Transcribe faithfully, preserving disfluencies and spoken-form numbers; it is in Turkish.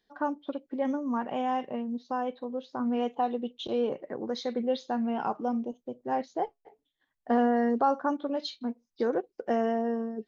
kamp turu planım var. Eğer e, müsait olursam ve yeterli bütçeye e, ulaşabilirsem veya ablam desteklerse e, Balkan turuna çıkmak istiyoruz. E,